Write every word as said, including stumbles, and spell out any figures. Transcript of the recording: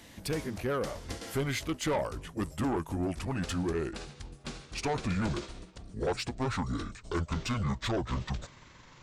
taken care of. Finish the charge with DuraCool twenty-two A. Start the unit, watch the pressure gauge, and continue charging to